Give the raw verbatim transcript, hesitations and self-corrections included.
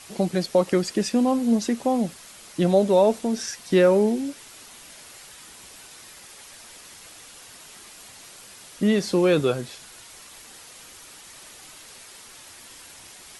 com o principal que eu esqueci o nome, não sei como. Irmão do Alphonse, que é o. Isso, o Edward.